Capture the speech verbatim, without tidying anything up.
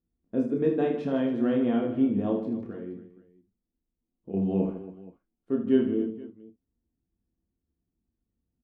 As the midnight chimes rang out, he knelt and prayed. "O Lord, forgive me."